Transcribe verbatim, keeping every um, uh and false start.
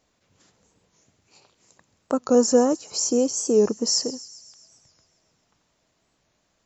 показать все сервисы